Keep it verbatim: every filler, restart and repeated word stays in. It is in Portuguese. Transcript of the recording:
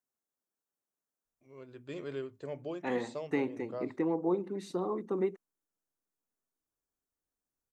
Ele é bem, ele tem uma boa É, intuição tem, também, no tem. Ele caso. tem uma boa intuição e também